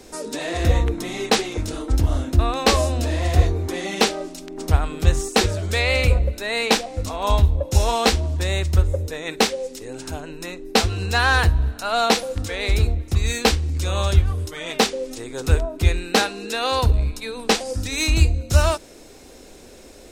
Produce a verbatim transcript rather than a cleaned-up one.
Let me be the one. Oh, let me. Promises made, they all want paper thin. Still, honey, I'm not afraid to call your friend. Take a look and I know you see the